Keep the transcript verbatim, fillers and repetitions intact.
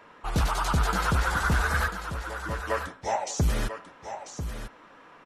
Like a boss, like a boss.